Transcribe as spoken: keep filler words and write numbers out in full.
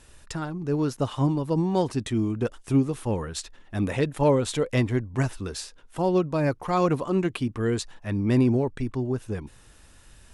Time there was the hum of a multitude through the forest, and the head forester entered breathless, followed by a crowd of underkeepers and many more people with them.